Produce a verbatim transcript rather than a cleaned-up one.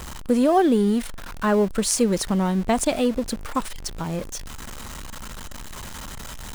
With your leave, I will pursue it when I am better able to profit by it.